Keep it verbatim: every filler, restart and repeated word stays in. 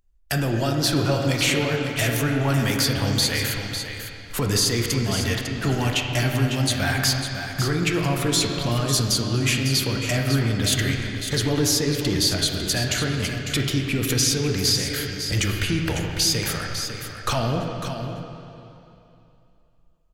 and the ones who help make sure everyone makes it home safe. For the safety-minded who watch everyone's backs, Grainger offers supplies and solutions for every industry, as well as safety assessments and training to keep your facilities safe and your people safer. Call, call.